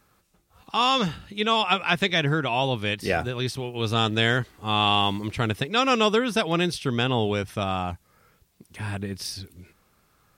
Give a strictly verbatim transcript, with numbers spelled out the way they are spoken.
Um, you know, I, I think I'd heard all of it. Yeah. At least what was on there. Um, I'm trying to think. No, no, no. There was that one instrumental with, uh, God, it's